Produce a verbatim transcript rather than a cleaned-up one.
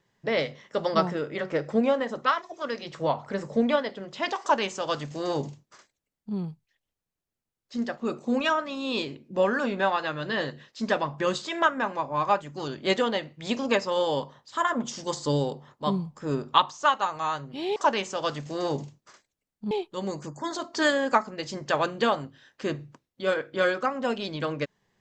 네, 그러니까 뭔가 와, 그 이렇게 공연에서 따라 부르기 좋아. 그래서 공연에 좀 최적화돼 있어가지고 응. 진짜 그 공연이 뭘로 유명하냐면은 진짜 막 몇십만 명 막 와가지고 예전에 미국에서 사람이 죽었어. 막 응. 그 압사당한 돼 있어가지고 너무 그 콘서트가 근데 진짜 완전 그 열, 열광적인 이런 게